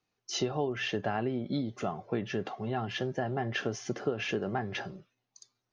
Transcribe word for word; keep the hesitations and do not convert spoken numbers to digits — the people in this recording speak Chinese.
其后史达利亦转会至同样身在曼彻斯特市的曼城。